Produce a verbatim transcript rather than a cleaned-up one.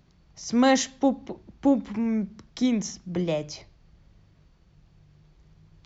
smash pumpkins блядь